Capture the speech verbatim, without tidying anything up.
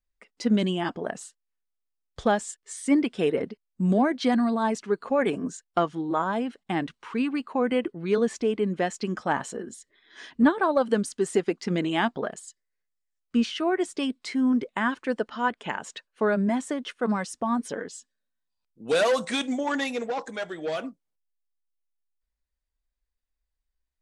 to Minneapolis, plus syndicated, more generalized recordings of live and pre-recorded real estate investing classes, not all of them specific to Minneapolis. Be sure to stay tuned after the podcast for a message from our sponsors. Well, good morning and welcome, everyone.